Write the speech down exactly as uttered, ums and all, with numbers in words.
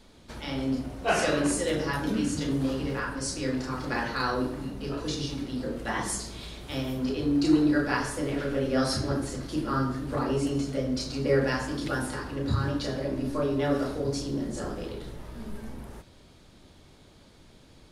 And so instead of having to be such a negative atmosphere, we talked about how it pushes you to be your best. And in doing your best, then everybody else wants to keep on rising to then to do their best and keep on stacking upon each other. And before you know it, the whole team then is elevated.